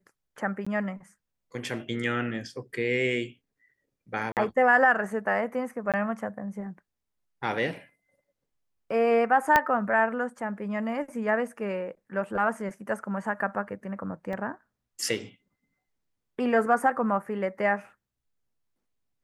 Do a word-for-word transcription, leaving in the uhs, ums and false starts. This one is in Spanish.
champiñones. Con champiñones, ok. Va, va. Ahí te va la receta, ¿eh? Tienes que poner mucha atención. A ver. Eh, vas a comprar los champiñones y ya ves que los lavas y les quitas como esa capa que tiene como tierra. Sí. Y los vas a como filetear.